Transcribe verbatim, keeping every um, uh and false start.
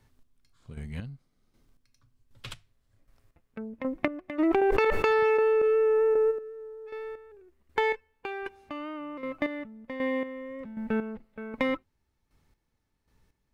Play again.